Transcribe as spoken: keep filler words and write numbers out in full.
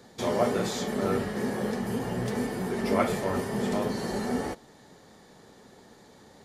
I like this. Uh, the drive for it as well.